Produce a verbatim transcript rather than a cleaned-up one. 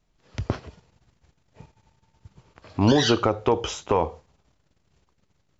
музыка топ сто